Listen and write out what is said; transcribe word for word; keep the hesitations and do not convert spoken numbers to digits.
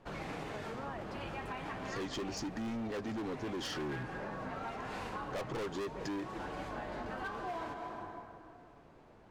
tlhahisoleseding ya dilemo tse leshome ka projeke